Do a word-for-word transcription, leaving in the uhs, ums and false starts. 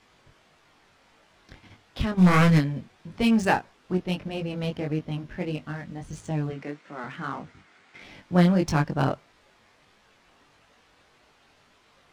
Chem one and things that we think maybe make everything pretty aren't necessarily good for our health. When we talk about